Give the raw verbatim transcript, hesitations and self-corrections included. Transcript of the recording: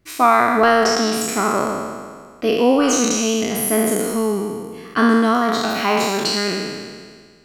Far while he's travel, they always retain a sense of home and the knowledge of how to return.